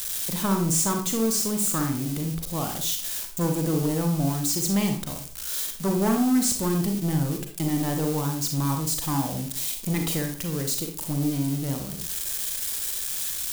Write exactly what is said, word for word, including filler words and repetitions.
It hung sumptuously framed in plush over the Widow Morris's mantel. The one resplendent note in an otherwise modest home in a characteristic Queen Anne village.